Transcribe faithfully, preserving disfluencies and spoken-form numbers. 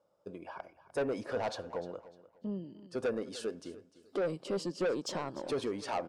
女孩，在那一刻她成功了，嗯，就在那一瞬间，对，确实只有一刹那，就只有一刹那，